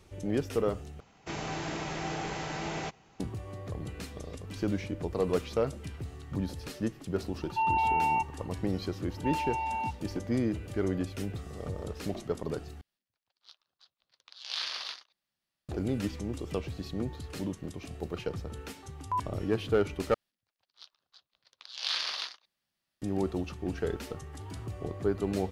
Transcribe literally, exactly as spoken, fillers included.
инвестора там, в следующие полтора-два часа будет сидеть и тебя слушать. То есть он там отменит все свои встречи, если ты первые десять минут э, смог себя продать. Остальные десять минут, оставшиеся десять минут будут на то, чтобы попрощаться. А, я считаю, что у него это лучше получается. Вот, поэтому